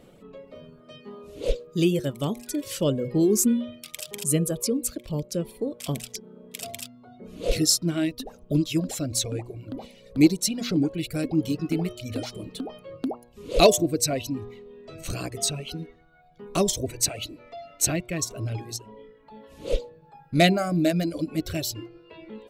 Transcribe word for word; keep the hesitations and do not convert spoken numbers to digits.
Leere Worte, volle Hosen, Sensationsreporter vor Ort. Christenheit und Jungfernzeugung, medizinische Möglichkeiten gegen den Mitgliederschwund. Ausrufezeichen, Fragezeichen, Ausrufezeichen, Zeitgeistanalyse. Männer, Memmen und Mätressen.